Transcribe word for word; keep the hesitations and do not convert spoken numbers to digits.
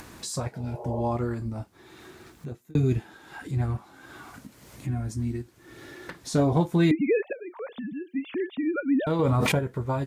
cycle out the water and the the food, you know, you know, as needed. So hopefully, if you guys have any questions, just be sure to let me know, and I'll try to provide